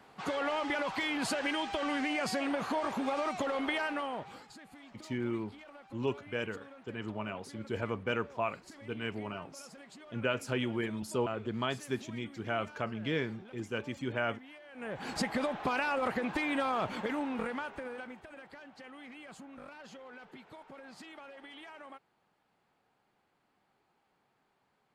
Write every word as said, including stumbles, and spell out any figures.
Colombia a los quince minutos, Luis Díaz, el mejor jugador colombiano. To look better than everyone else, you need to have a better product than everyone else, and that's how you win. So uh, the mindset that you need to have coming in is that if you have Se quedó parado Argentina en un remate de la mitad de la cancha. Luis Díaz, un rayo, la picó por encima de Emiliano.